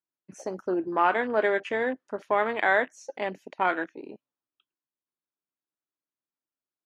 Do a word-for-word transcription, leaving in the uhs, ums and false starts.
Subjects include modern literature, performing arts, and photography.